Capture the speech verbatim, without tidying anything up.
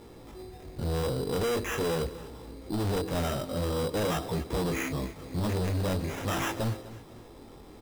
reč uzeta olako i površno može izgledati svašta,